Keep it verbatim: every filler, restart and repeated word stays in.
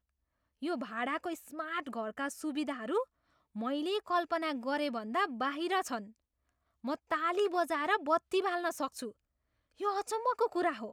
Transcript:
यो भाडाको स्मार्ट घरका सुविधाहरू मैले कल्पना गरेभन्दा बाहिर छन्! म ताली बजाएर बत्ती बाल्न सक्छु, यो अचम्मको कुरा हो!